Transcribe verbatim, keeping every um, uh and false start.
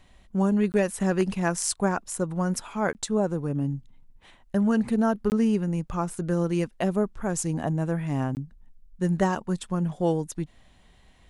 One regrets having cast scraps of one's heart to other women, and one cannot believe in the possibility of ever pressing another hand than that which one holds between